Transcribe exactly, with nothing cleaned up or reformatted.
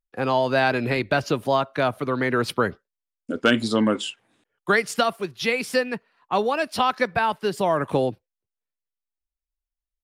and all that. And hey, best of luck uh, for the remainder of spring. Yeah, thank you so much. Great stuff with Jason. I want to talk about this article